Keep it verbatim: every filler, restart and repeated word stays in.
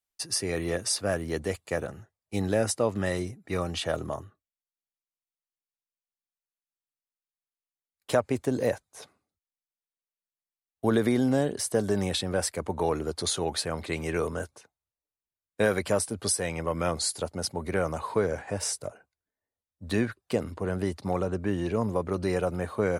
serie Sverigedeckaren, inläst av mig, Björn Kjellman. Kapitel ett. Olle Willner ställde ner sin väska på golvet och såg sig omkring i rummet. Överkastet på sängen var mönstrat med små gröna sjöhästar. Duken på den vitmålade byrån var broderad med sjö